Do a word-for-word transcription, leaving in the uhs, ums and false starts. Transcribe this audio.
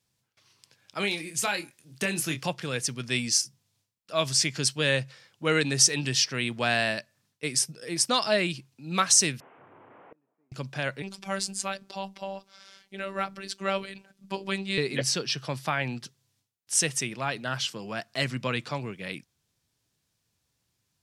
I mean, it's like densely populated with these, obviously, because we're we're in this industry where it's it's not a massive compare in comparison to like pop or, you know, rap, but it's growing. But when you're in yeah. such a confined city like Nashville, where everybody congregates,